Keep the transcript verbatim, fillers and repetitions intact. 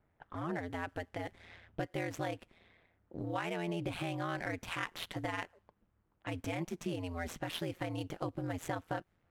honor that, but the but there's like, why do I need to hang on or attach to that identity anymore, especially if I need to open myself up